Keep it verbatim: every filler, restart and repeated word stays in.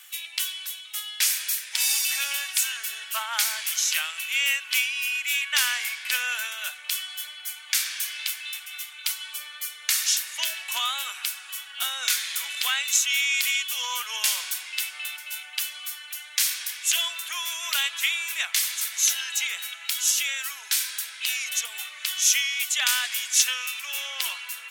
想念你的那一刻，是疯狂而又欢喜的堕落，中突然停了，世界陷入一种虚假的承诺。